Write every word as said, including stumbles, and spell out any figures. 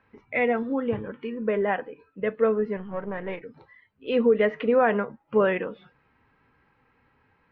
Eran Julián Ortiz Velarde, de profesión jornalero, y Julia Escribano, poderoso.